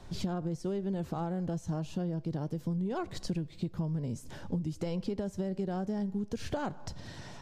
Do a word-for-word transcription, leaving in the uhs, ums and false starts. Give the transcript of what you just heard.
Ich habe soeben erfahren, dass Harsha ja gerade von New York zurückgekommen ist. Und ich denke, das wäre gerade ein guter Start.